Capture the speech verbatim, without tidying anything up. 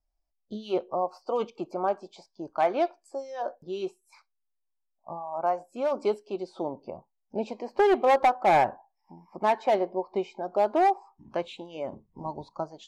И в строчке «Тематические коллекции» есть раздел «Детские рисунки». Значит, история была такая. В начале двухтысячных годов, точнее, могу сказать,